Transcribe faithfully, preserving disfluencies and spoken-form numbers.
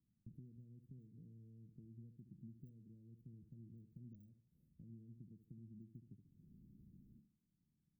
tu jedna věc je používat ty pitlíky, ale druhá věc je tam, tam dát a vnímám tu potřebu, že bych ji